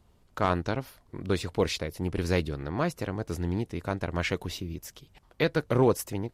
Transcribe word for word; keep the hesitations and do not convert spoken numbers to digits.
Канторов, до сих пор считается непревзойденным мастером, это знаменитый кантор Моше Кусевицкий. Это родственник